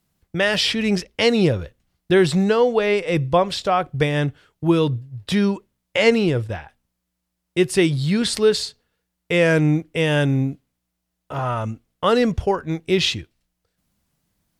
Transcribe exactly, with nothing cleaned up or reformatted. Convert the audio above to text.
mass shootings, any of it. There's no way a bump stock ban will do any of that. It's a useless and and um, unimportant issue.